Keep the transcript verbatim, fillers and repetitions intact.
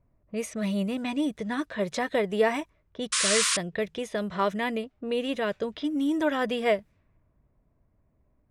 इस महीने मैंने इतना खर्चा कर दिया है कि कर्ज संकट की संभावना ने मेरी रातों की नींद उड़ा दी है।